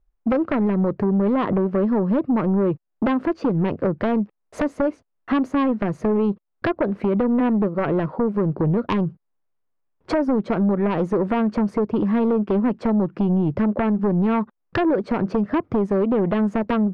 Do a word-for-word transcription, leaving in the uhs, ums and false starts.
vẫn còn là một thứ mới lạ đối với hầu hết mọi người, đang phát triển mạnh ở Kent, Sussex, Hampshire và Surrey, các quận phía đông nam được gọi là khu vườn của nước Anh. Cho dù chọn một loại rượu vang trong siêu thị hay lên kế hoạch cho một kỳ nghỉ tham quan vườn nho, các lựa chọn trên khắp thế giới đều đang gia tăng